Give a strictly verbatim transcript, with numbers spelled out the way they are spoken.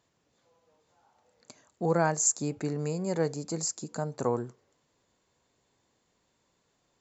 уральские пельмени родительский контроль